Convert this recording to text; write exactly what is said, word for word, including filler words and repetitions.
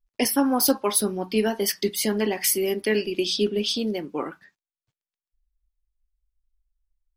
Es famoso por su emotiva descripción del accidente del dirigible Hindenburg.